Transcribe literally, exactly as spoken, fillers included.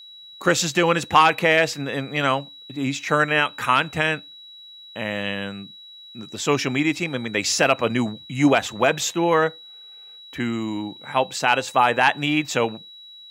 Chris is doing his podcast, and, and you know, he's churning out content. And the social media team, I mean, they set up a new U S web store to help satisfy that need. So